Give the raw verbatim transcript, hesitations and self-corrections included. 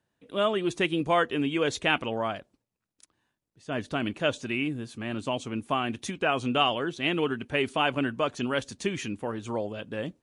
Well, he was taking part in the U S Capitol riot. Besides time in custody, this man has also been fined two thousand dollars and ordered to pay five hundred bucks in restitution for his role that day.